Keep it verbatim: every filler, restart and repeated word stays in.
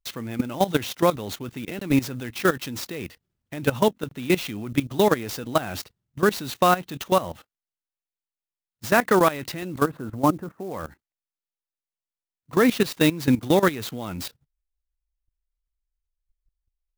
from him in all their struggles with the enemies of their church and state, and to hope that the issue would be glorious at last. Verses five to twelve. Zechariah ten verses one to four. Gracious things and glorious ones,